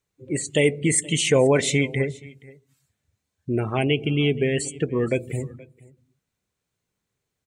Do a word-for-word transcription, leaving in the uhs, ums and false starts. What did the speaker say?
इस टाइप की इसकी शॉवर शीट है, नहाने के लिए बेस्ट प्रोडक्ट है।